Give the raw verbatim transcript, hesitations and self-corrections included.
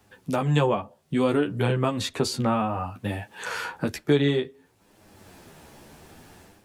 남녀와 유아를 멸망시켰으나, 네. 특별히